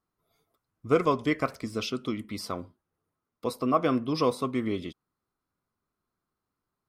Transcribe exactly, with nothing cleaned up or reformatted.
Wyrwał dwie kartki z zeszytu i pisał: „Postanawiam dużo o sobie wiedzieć.